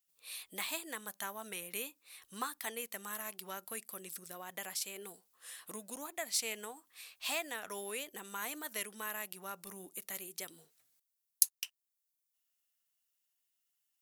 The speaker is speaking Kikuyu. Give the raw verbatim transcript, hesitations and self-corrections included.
Na hena matawa merĩ makanĩte ma rangi wa ngoikoni thutha wa ndaraca ĩno. Rungu rwa ndaraca ĩno hena rũĩ na maĩ matheru ma rangi wa blue ĩtarĩ njamu.